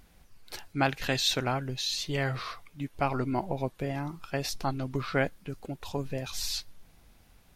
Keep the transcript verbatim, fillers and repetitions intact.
Malgré cela, le siège du Parlement européen reste un objet de controverse.